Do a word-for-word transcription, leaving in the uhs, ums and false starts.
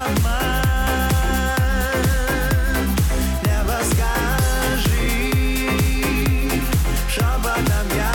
Небо скажи, шепотом я